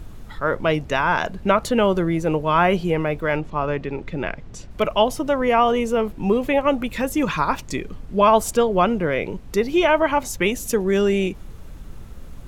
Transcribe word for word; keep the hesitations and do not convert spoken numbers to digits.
hurt my dad, not to know the reason why he and my grandfather didn't connect, but also the realities of moving on because you have to, while still wondering, did he ever have space to really